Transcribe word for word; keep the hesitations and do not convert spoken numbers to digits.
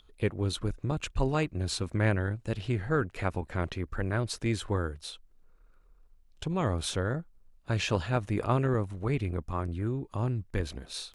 It was with much politeness of manner that he heard Cavalcanti pronounce these words. "Tomorrow, sir, I shall have the honor of waiting upon you on business."